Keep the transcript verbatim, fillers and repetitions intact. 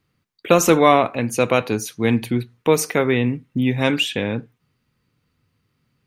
Plausawa and Sabattis went to Boscawen, New Hampshire.